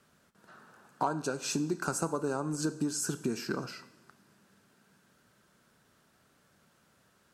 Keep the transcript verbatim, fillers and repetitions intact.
Ancak şimdi kasabada yalnızca bir Sırp yaşıyor.